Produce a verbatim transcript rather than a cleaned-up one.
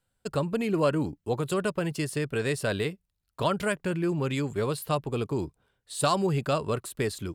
కంపెనీల వారు ఒకచోట పనిచేసే ప్రదేశాలే కాంట్రాక్టర్లు మరియు వ్యవస్థాపకులకు సామూహిక వర్క్స్పేస్లు.